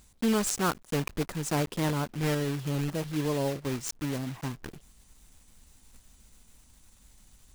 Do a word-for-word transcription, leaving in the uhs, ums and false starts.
You must not think because I cannot marry him that he will always be unhappy.